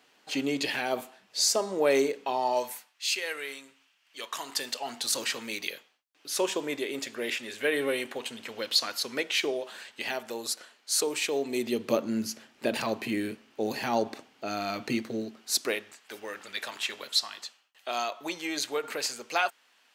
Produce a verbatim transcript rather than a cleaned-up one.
You need to have some way of sharing your content onto social media. Social media integration is very, very important with your website. So make sure you have those social media buttons that help you or help uh, people spread the word when they come to your website. Uh, we use WordPress as a platform.